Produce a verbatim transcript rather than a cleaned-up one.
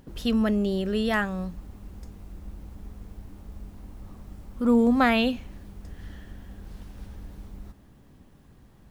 พิมพ์วันนี้หรือยังรู้ไหม